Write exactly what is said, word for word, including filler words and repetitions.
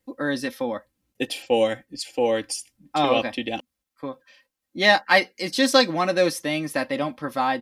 or is it four? It's four. It's four. It's two oh, okay. up, two down. Cool. Yeah, I. It's just like one of those things that they don't provide